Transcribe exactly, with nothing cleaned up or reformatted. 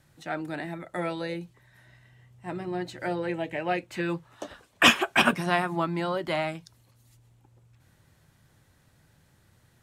I'm going to have early, have my lunch early like I like to, because I have one meal a day.